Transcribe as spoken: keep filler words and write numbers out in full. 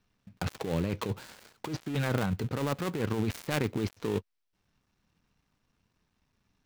a scuola. Ecco, questo narrante prova proprio a rovesciare questo